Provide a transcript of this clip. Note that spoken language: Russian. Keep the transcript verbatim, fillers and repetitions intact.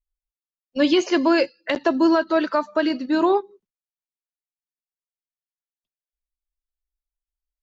Но если бы это было только в Политбюро...